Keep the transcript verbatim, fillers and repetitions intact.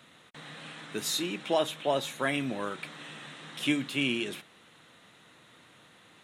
The C plus plus framework Qt is